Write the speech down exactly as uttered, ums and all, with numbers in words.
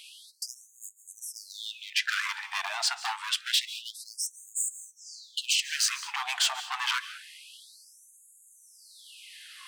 Indicaria liderança, talvez por si. Exemplo de alguém que soube planejar.